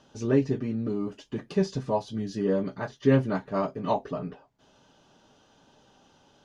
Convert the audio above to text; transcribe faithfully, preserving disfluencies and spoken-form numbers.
has later been moved to Kistefos Museum at Jevnaker in Oppland.